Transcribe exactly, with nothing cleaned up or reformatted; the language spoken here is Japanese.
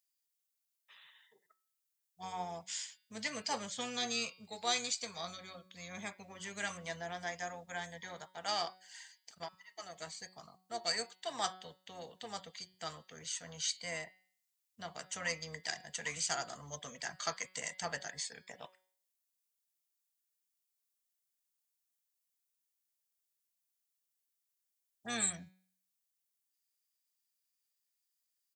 ああ、まあ、でも多分そんなにごばいにしてもあの量でよんひゃくごじゅうグラムにはならないだろうぐらいの量だから、多分アメリカの方が安いかな。なんかよくトマトと、トマト切ったのと一緒にして、なんかチョレギみたいな、チョレギサラダの素みたいなのかけて食べたりするけど。うん。